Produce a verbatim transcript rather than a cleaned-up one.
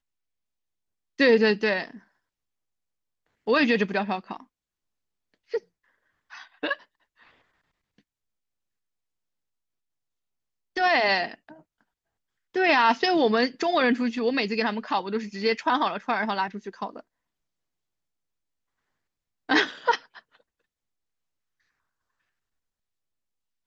对对对，我也觉得这不叫烧烤。对对呀，所以我们中国人出去，我每次给他们烤，我都是直接穿好了串儿然后拉出去烤的。